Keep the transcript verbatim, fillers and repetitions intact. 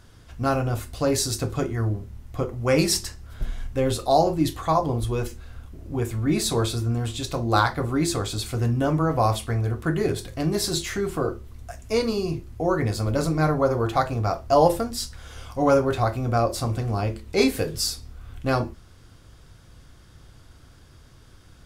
not enough places to put your put waste. There's all of these problems with with resources, and there's just a lack of resources for the number of offspring that are produced. And this is true for any organism. It doesn't matter whether we're talking about elephants or whether we're talking about something like aphids. Now,